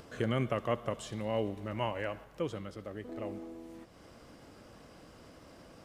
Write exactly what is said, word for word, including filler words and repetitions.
ja nõnda katab sinu aume maa ja tõuseme seda kõike laulma.